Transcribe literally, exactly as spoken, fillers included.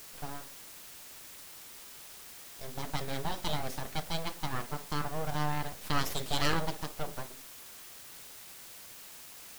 Dependiendo del televisor que tengas, te va a costar burda ver, o sea, siquiera dónde está tu pues.